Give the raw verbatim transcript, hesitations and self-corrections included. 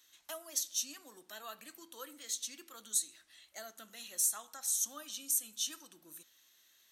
É um estímulo para o agricultor investir e produzir. Ela também ressalta ações de incentivo do governo.